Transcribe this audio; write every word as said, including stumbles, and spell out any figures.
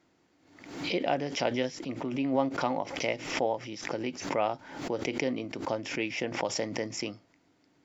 Eight other charges, including one count of theft for his colleague's bra, were taken into consideration for sentencing.